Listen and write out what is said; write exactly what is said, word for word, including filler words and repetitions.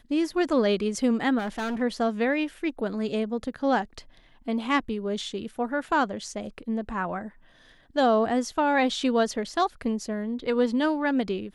These were the ladies whom Emma found herself very frequently able to collect, and happy was she, for her father's sake, in the power. Though, as far as she was herself concerned, it was no remedy